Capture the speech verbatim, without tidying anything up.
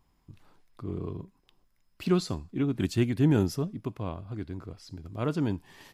그 필요성 이런 것들이 제기되면서 입법화하게 된 것 같습니다. 말하자면